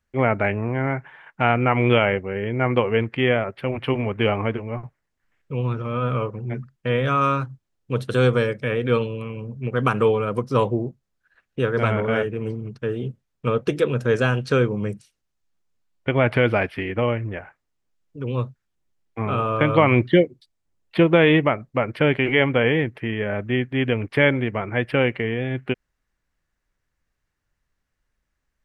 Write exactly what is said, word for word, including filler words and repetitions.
Tức là đánh à, năm người với năm đội bên kia trông chung một đường thôi đúng không? Đúng rồi, nó ở cái ờ, một trò chơi về cái đường, một cái bản đồ là vực dò hú. Thì ở cái Ờ, bản đồ ờ, này thì mình thấy nó tiết kiệm được thời gian chơi của mình. tức là chơi giải trí thôi nhỉ? Đúng rồi. Ừ. Ờ, Thế còn trước trước đây ý, bạn bạn chơi cái game đấy thì à, đi đi đường trên thì bạn hay chơi cái